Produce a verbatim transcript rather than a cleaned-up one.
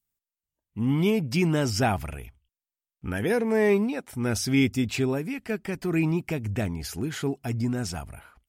Не динозавры. Наверное, нет на свете человека, который никогда не слышал о динозаврах.